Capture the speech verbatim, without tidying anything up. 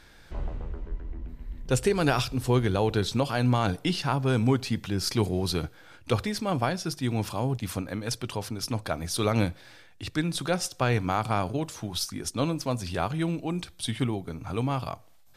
Das Thema der achten Folge lautet noch einmal: Ich habe Multiple Sklerose. Doch diesmal weiß es die junge Frau, die von M S betroffen ist, noch gar nicht so lange. Ich bin zu Gast bei Mara Rotfuß. Sie ist neunundzwanzig Jahre jung und Psychologin. Hallo Mara.